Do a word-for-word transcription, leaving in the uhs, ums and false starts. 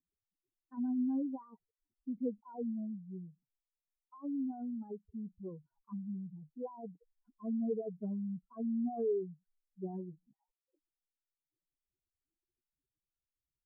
And I know that because I know you. I know my people. I know their blood. I know their bones. I know their weakness.